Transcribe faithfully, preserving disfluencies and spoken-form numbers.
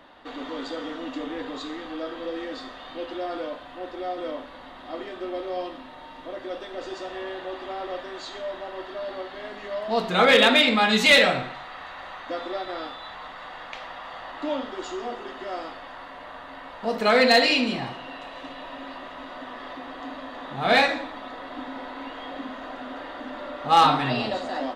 Esto puede ser de mucho riesgo. Se viene la número diez. Motralo, Motralo. Abriendo el balón. Para que la tenga César. Motralo, atención. Va Motralo al medio. Otra vez la misma, no hicieron. Tatrana. Gol de Sudáfrica. Otra vez la línea. A ver. Ah, menos.